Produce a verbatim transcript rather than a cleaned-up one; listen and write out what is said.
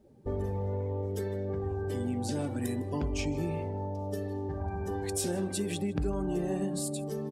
Kým zavriem oči, chcem ti vždy doniesť